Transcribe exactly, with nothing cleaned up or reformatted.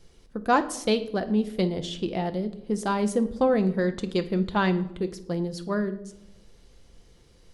"For God's sake, let me finish," he added, his eyes imploring her to give him time to explain his words.